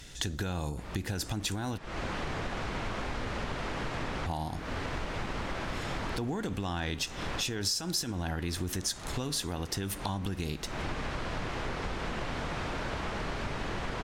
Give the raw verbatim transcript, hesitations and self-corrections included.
to go, because punctuality... Paul. The word oblige shares some similarities with its close relative obligate.